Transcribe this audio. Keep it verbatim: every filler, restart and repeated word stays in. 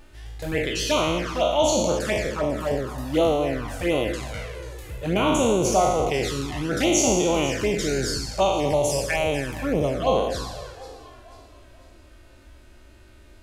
to make it shine, but also protect the carbon fiber from yellowing or failing. It mounted in the stock location and retains some of the O E M features, but we've also added and improved on others.